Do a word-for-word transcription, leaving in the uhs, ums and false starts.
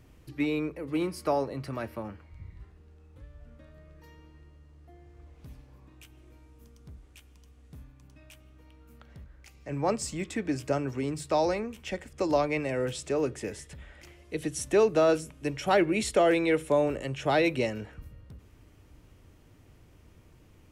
It's being reinstalled into my phone. And once YouTube is done reinstalling, check if the login error still exists. If it still does, then try restarting your phone and try again.